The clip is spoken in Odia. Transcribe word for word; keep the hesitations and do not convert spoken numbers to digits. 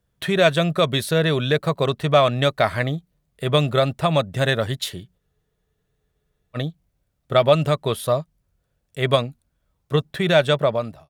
ପୃଥ୍ୱୀରାଜଙ୍କ ବିଷୟରେ ଉଲ୍ଲେଖ କରୁଥିବା ଅନ୍ୟ କାହାଣୀ ଏବଂ ଗ୍ରନ୍ଥ ମଧ୍ୟରେ ରହିଛି ମଣି, ପ୍ରବନ୍ଧ କୋଷ ଏବଂ ପୃଥ୍ୱୀରାଜ ପ୍ରବନ୍ଧ ।